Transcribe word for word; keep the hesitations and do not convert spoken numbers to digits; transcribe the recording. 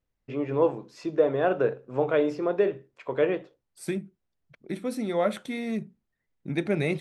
de novo, se der merda, vão cair em cima dele, de qualquer jeito. Sim. E, tipo assim, eu acho que, independente